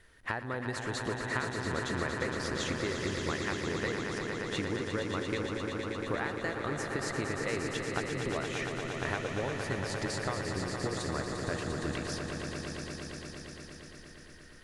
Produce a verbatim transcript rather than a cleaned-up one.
Had my mistress looked half as much in my face as she did into my happier days, she would have read my guilt, for at that unsophisticated age, I can blush, a habit long since discarded in the course of my professional duties.